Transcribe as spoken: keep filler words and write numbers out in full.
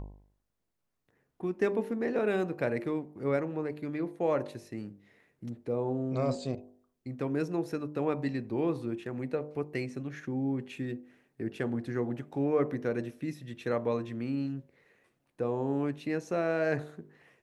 Com o tempo eu fui melhorando, cara. É que eu, eu era um molequinho meio forte, assim. Ah, Então, sim. então, mesmo não sendo tão habilidoso, eu tinha muita potência no chute, eu tinha muito jogo de corpo, então era difícil de tirar a bola de mim. Então, eu tinha essa.